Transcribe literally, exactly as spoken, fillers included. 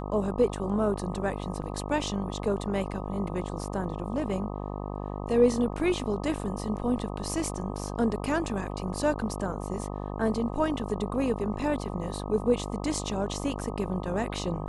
or habitual modes and directions of expression which go to make up an individual's standard of living, there is an appreciable difference in point of persistence under counteracting circumstances and in point of the degree of imperativeness with which the discharge seeks a given direction.